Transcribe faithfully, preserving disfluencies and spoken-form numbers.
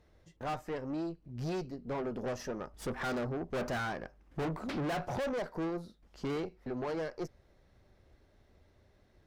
raffermi, guide dans le droit chemin. Subhanahu wa ta'ala. Donc la première cause qui est le moyen essentiel